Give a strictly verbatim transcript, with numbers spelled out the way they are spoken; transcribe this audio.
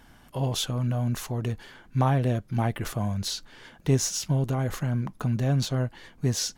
also known for the MyLab microphones. This small diaphragm condenser with